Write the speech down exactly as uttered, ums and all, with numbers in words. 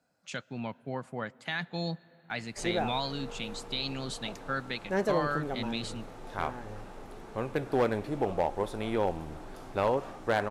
Chukwuemeka for a tackle. Isaac Seumalo, James Daniels, Nate Herbig at guard, and Mason. ครับเพราะมันเป็นตัวหนึ่งที่บ่งบอกรสนิยมแล้วแบรนด์